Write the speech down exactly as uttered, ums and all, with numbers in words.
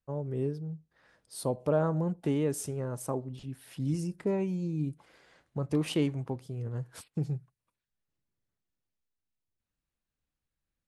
Ao mesmo, só pra manter, assim, a saúde física e manter o shape um pouquinho, né?